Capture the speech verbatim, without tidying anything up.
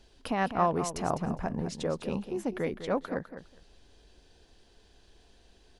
Can't always tell when Putney's joking. He's a great joker.